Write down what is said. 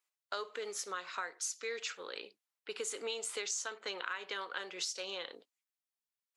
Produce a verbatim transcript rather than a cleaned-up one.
opens my heart spiritually, because it means there's something I don't understand.